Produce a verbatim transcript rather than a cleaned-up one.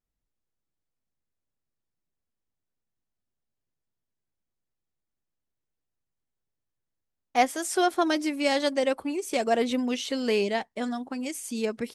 Essa sua fama de viajadeira eu conhecia, agora de mochileira eu não conhecia, porque